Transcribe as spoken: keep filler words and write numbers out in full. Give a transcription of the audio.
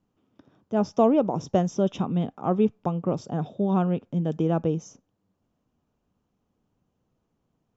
there are story about Spencer Chapman Ariff Bongso and Ho Rih Hwa in the database